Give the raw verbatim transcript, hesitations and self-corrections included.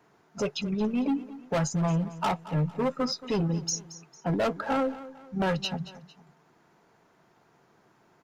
The community was named after Rufus Phillips, a local merchant.